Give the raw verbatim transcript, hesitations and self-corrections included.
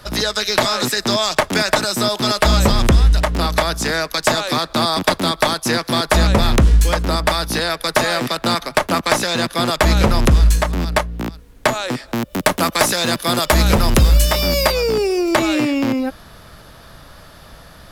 Fica que quando aceitou, perde atenção quando ela tá safada. Taca, tcheca, tcheca, taca, taca, tcheca, tcheca. Foi taca, tcheca, tcheca, taca, taca xereca na pica, não para. Taca xereca na pica, não para.